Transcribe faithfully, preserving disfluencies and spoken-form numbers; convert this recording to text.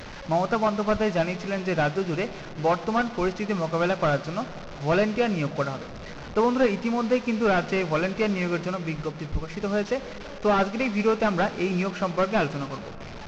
মমতা বন্দ্যোপাধ্যায় জানিয়েছিলেন যে রাজ্য জুড়ে বর্তমান পরিস্থিতি মোকাবেলা করার জন্য ভলেন্টিয়ার নিয়োগ করা হবে। তো বন্ধুরা, ইতিমধ্যেই কিন্তু রাজ্যে ভলেন্টিয়ার নিয়োগের জন্য বিজ্ঞপ্তি প্রকাশিত হয়েছে। তো আজকের এই ভিডিওতে আমরা এই নিয়োগ সম্পর্কে আলোচনা করব।